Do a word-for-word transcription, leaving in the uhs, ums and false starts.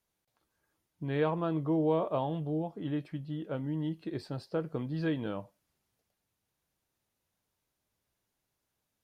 Né Hermann Gowa à Hambourg, il étudie à Munich et s'installe comme designer.